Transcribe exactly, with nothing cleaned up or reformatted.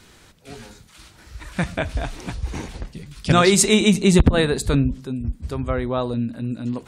Almost. No, he's, he's he's a player that's done done done very well and, and, and look